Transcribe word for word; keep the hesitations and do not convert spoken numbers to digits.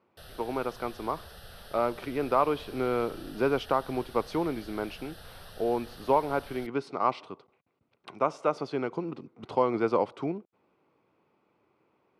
warum er das Ganze macht, äh, kreieren dadurch eine sehr, sehr starke Motivation in diesen Menschen und sorgen halt für den gewissen Arschtritt. Das ist das, was wir in der Kundenbetreuung sehr, sehr oft tun.